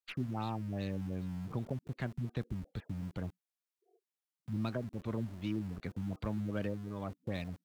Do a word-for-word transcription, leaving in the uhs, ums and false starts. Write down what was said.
Sì, ma, ehm, con qualche cantante pop sempre. Magari proporre un video che promuovere una nuova scena.